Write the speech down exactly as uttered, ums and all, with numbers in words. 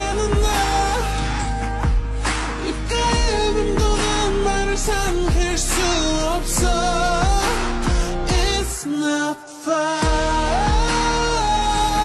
입가에 동안 말을 삼킬 수 없어. It's not fun.